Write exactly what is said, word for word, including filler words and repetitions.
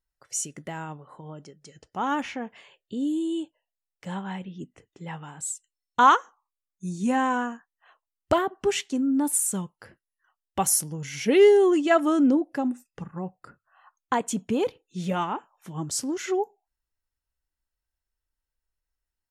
всегда выходит дед Паша и говорит для вас: а я бабушкин носок, послужил я внукам впрок, а теперь я вам служу.